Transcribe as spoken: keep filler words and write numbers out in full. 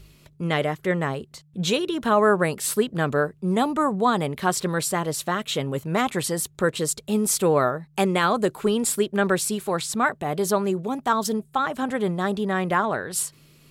Night after night, J D. Power ranks Sleep Number number one in customer satisfaction with mattresses purchased in-store. And now the Queen Sleep Number C four Smart Bed is only one thousand five hundred ninety-nine dollars.